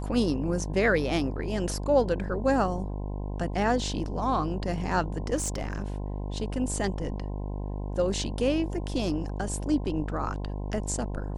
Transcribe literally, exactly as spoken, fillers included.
queen was very angry and scolded her well, but as she longed to have the distaff, she consented, though she gave the king a sleeping draught at supper.